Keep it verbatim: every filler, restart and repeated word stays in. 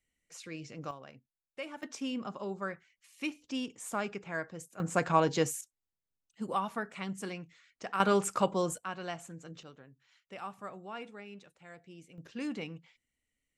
Street in Galway. They have a team of over fifty psychotherapists and psychologists who offer counselling to adults, couples, adolescents and children. They offer a wide range of therapies, including